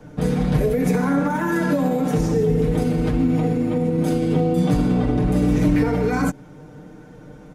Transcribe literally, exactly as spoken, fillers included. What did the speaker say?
Every time I go to sleep.